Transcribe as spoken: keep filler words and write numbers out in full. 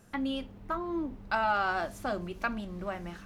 อันนี้ต้องเอ่อเสริมวิตามินด้วยไหมคะ